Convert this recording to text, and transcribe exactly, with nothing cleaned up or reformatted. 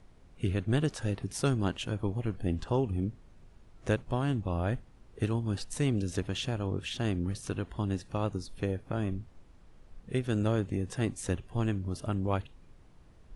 He had meditated so much over what had been told him, that by and by it almost seemed as if a shadow of shame rested upon his father's fair fame, even though the attaint set upon him was unright.